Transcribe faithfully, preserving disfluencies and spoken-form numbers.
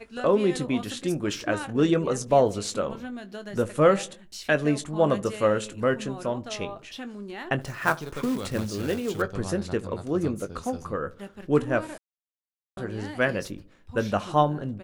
only to be distinguished as William Osbaldistone, the first, at least one of the first, merchants on 'Change, and to have proved him the lineal representative of William the Conqueror would have flattered his vanity than the hum and